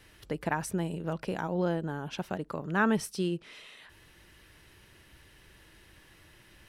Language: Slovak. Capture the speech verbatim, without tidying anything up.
v tej krásnej veľkej aule na Šafárikovom námestí.